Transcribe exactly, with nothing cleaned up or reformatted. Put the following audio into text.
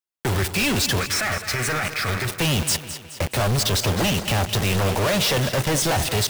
who refused to accept his electoral defeat. It comes just a week after the inauguration of his leftist